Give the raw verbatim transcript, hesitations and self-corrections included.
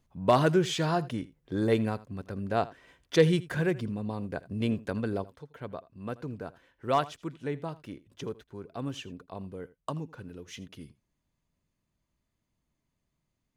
ꯕꯍꯥꯗꯨꯔ ꯁꯥꯍꯒꯤ ꯂꯩꯉꯥꯛ ꯃꯇꯝꯗ ꯆꯍꯤ ꯈꯔꯒꯤ ꯃꯃꯥꯡꯗ ꯅꯤꯡꯇꯝꯕ ꯂꯥꯎꯊꯣꯛꯈ꯭ꯔꯕ ꯃꯇꯨꯡꯗ ꯔꯥꯖꯄꯨꯠ ꯂꯩꯕꯥꯛꯀꯤ ꯖꯣꯙꯄꯨꯔ ꯑꯃꯁꯨꯡ ꯑꯝꯕꯔ ꯑꯃꯨꯛ ꯍꯟꯅ ꯂꯧꯁꯤꯟꯈꯤ꯫